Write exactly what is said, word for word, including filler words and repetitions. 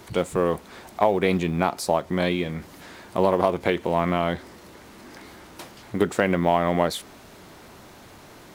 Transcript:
for old engine nuts like me and a lot of other people I know. A good friend of mine almost